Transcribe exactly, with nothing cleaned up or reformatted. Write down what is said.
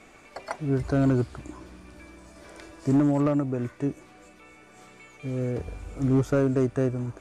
ഇതിട്ട് അങ്ങനെ കിട്ടും. ഇതിൻ്റെ മുകളിലാണ് ബെൽറ്റ് ലൂസായും ടൈറ്റായിട്ട് നിൽക്കുക.